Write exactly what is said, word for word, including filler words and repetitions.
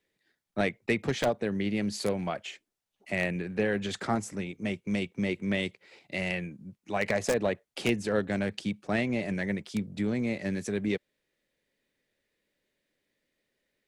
Like they push out their mediums so much, and they're just constantly make, make, make, make. And like I said, like kids are going to keep playing it and they're going to keep doing it. And it's going to be a